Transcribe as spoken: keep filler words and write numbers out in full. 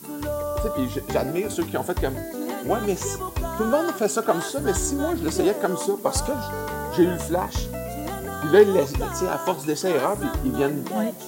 Tu sais, puis j'admire ceux qui ont fait comme, ouais, mais si, tout le monde fait ça comme ça, mais si moi je l'essayais comme ça, parce que j'ai eu le flash, puis là, tu sais, à force d'essai-erreur, puis ils viennent... Ouais.